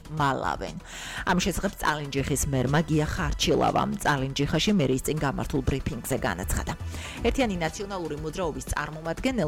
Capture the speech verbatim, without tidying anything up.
მალავენ. ამ შესახებ წალინჯიხის მერმა გია ხარჩილავამ წალინჯიხაში მერის წინ გამართულ ბრიფინგზე განაცხადა. ერთიანი ნაციონალური მოძრაობის წარმომადგენელ